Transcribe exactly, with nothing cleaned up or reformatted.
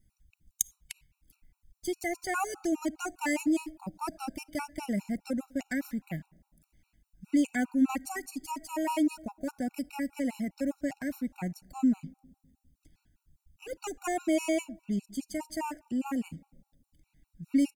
Tsitsatsawo dometɔ kae nye kɔkɔtɔ kekeake le ʋetoɖoƒe Afrika? Bli akumatsa tsitsatsa lae nye kɔkɔtɔ kekeake le ʋetoɖoƒe Afrika dukɔme. Nutɔƒea mee bli tsitsatsa la le. Bli